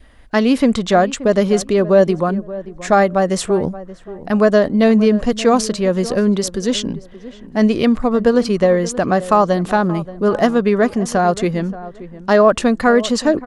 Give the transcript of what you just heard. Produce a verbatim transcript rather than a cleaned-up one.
I leave him to judge whether his be a worthy one, tried by this rule, and whether, knowing the impetuosity of his own disposition, and the improbability there is that my father and family will ever be reconciled to him, I ought to encourage his hope.